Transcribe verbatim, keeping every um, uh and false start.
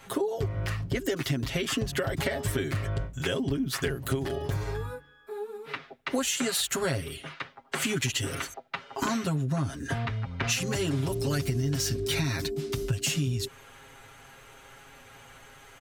Cool? Give them Temptations dry cat food. They'll lose their cool. Was she a stray, fugitive, on the run? She may look like an innocent cat, but she's